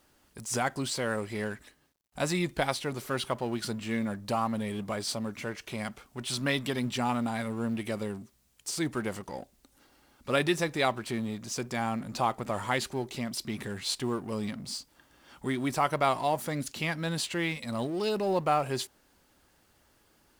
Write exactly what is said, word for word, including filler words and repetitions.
It's Zach Lucero here. As a youth pastor, the first couple of weeks of June are dominated by summer church camp, which has made getting John and I in a room together super difficult. But I did take the opportunity to sit down and talk with our high school camp speaker, Stuart Williams. We we talk about all things camp ministry and a little about his...